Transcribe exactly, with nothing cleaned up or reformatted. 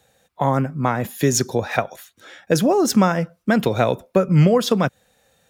on my physical health, as well as my mental health, but more so my